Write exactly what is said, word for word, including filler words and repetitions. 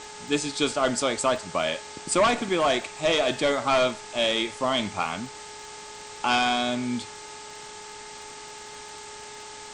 this is just, I'm so excited by it. So I could be like, hey, I don't have a frying pan, and